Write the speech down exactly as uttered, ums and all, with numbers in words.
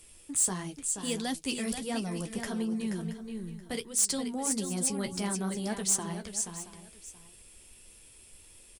Inside, he had left the earth yellow with the coming noon, but it was still morning as he went down on the other side.